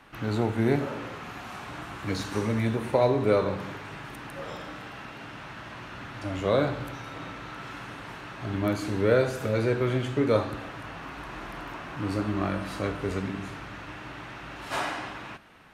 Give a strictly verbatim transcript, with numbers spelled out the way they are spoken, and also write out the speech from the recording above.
resolver esse probleminha do falo dela. Tá joia? Animais silvestres, traz aí pra gente cuidar dos animais, sabe, coisa linda.